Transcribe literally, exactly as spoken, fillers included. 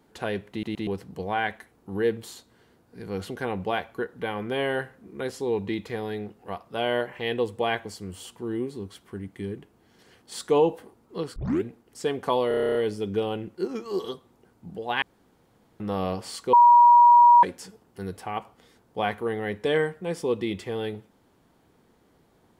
type D with black ribs. They have some kind of black grip down there. Nice little detailing right there. Handles black with some screws. Looks pretty good. Scope looks good. Same color as the gun. Ugh. Black on the scope right in the top. Black ring right there. Nice little detailing.